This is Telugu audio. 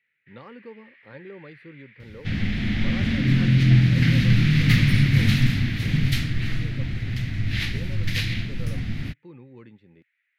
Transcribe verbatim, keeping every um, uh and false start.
నాలుగవ ఆంగ్లో మైసూర్ యుద్ధంలో టిప్పును ఓడించింది.